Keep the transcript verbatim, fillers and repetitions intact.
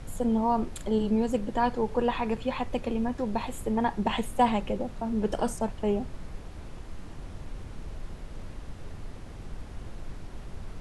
بحس ان هو الميوزك بتاعته وكل حاجة فيه حتى كلماته بحس ان انا بحسها كده، فاهم؟ بتأثر فيا.